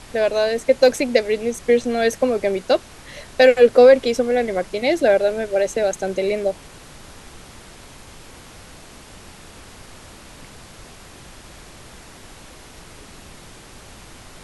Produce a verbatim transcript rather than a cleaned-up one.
La verdad es que Toxic de Britney Spears no es como que mi top, pero el cover que hizo Melanie Martínez, la verdad me parece bastante lindo.